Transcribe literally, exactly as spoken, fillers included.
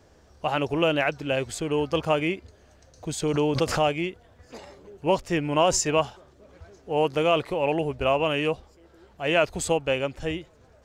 waxaanu ku leenahay Cabdilaahi ku soo dhaw dalkaagii ku soo dhaw dadkaagii waqti munaasib ah oo dagaalkii ololuhu bilaabanayo ayaad ku soo beegantay